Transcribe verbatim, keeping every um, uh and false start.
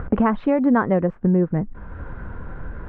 The cashier did not notice the movement.